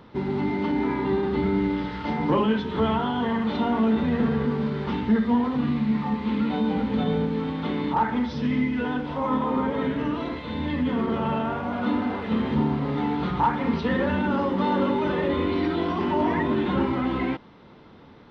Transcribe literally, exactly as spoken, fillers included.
Well, it's trying how it is you're gonna leave. I can see that far away look in your eyes. I can tell by the way